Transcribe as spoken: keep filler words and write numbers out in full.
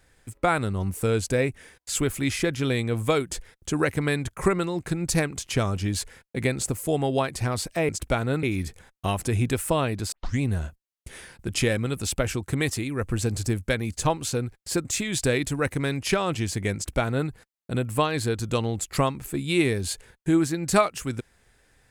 Bannon on Thursday, swiftly scheduling a vote to recommend criminal contempt charges against the former White House aide Bannon after he defied a subpoena. The chairman of the special committee, Representative Benny Thompson, said Tuesday to recommend charges against Bannon, an advisor to Donald Trump for years, who was in touch with the